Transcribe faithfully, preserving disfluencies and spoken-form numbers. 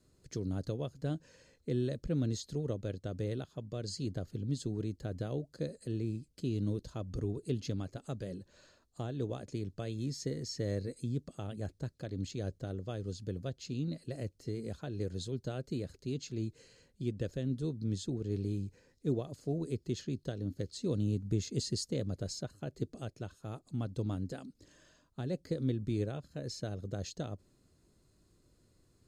F'ġurnata waħda, il-Prim Ministru Robert Abela ħabbar żieda fil-miżuri ta' dawk li kienu tħabbru il-ġimgħa ta' qabel. Qal li waqt li l-pajjiż ser jibqa' jattakka l-imxija tal-virus bil-vaċċin li qed iħalli r-riżultati jeħtieġ li jiddefendu b'miżuri li iwaqfu it-tixrid tal-infezzjonijiet biex is-sistema tas-saħħa tibqa' tlaħħaq mad-domanda. Għalhekk mill-bieraħ sal-ħdax ta'